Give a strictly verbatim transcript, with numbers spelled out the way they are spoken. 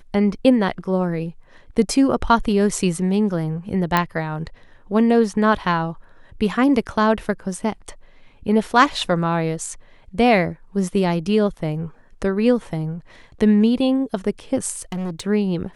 and in that glory, the two apotheoses mingling in the background, one knows not how, behind a cloud for Cosette, in a flash for Marius, there was the ideal thing, the real thing, the meeting of the kiss and the dream,